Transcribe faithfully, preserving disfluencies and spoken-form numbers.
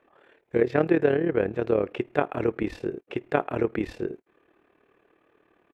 而相对的日本叫做 Kita 阿鲁比斯 Kita 阿鲁比斯。